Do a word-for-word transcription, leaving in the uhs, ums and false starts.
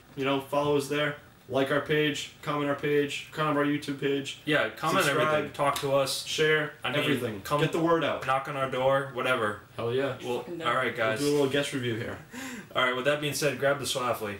you know, follow us there. Like our page, comment our page, comment our YouTube page. Yeah, comment subscribe, everything. Talk to us. Share. I mean, everything. Come get the word out. Knock on our door. Whatever. Hell yeah. Well, all right, guys. We'll do a little guest review here. All right. With that being said, grab the Swafley.